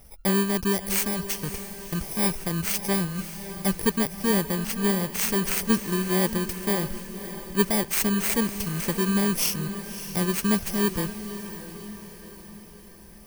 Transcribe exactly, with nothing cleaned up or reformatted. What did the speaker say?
already excited and half unstrung, I could not hear those words so sweetly warbled forth, without some symptoms of emotion. I was not able